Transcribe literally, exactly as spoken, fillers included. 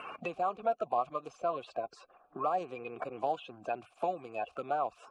They found him at the bottom of the cellar steps, writhing in convulsions and foaming at the mouth.